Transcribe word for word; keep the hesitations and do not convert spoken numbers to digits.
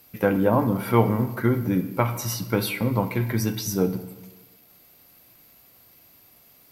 Les Italiens ne feront que des participations dans quelques épisodes.